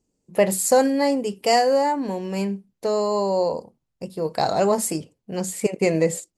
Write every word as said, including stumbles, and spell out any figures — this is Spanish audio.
Persona indicada, momento equivocado, algo así. No sé si entiendes.